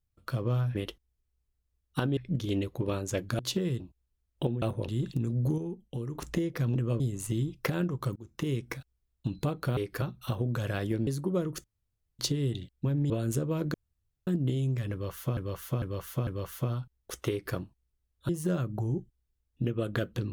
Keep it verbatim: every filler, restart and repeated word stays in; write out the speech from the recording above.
Amaizi gaine kubanza gacere omurahuri nigwo orikuteekamu amaizi kandi okaguteeka mpaka ahu garayoma. Amaizi agu barikuteeka babanza bagashera ninga nibafa nibafa nibafa kuteekamu. Amaizi ago nibagapima.